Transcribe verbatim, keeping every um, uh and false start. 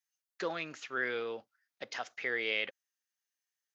going through a tough period,